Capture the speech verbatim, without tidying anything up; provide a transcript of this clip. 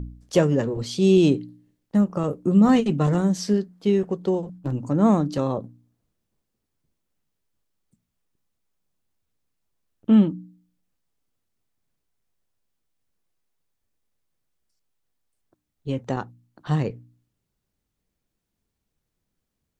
ちゃうだろうし、なんかうまいバランスっていうことなのかな、じゃあ。うん。言えた。はい。